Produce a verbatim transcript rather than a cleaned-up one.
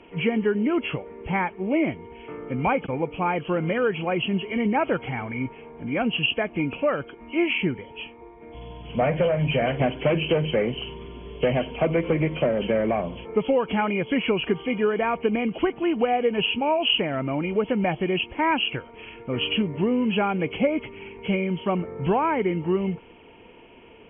gender neutral, Pat Lynn. And Michael applied for a marriage license in another county, and the unsuspecting clerk issued it. Michael and Jack have pledged their faith. They have publicly declared their love. Before county officials could figure it out, the men quickly wed in a small ceremony with a Methodist pastor. Those two grooms on the cake came from bride and groom